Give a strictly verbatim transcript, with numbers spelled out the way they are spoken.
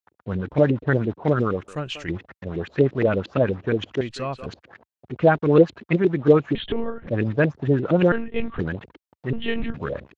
When the party turned the corner of Front Street and were safely out of sight of Judge Straight's office, the capitalist entered the grocery store and invested his unearned increment in gingerbread.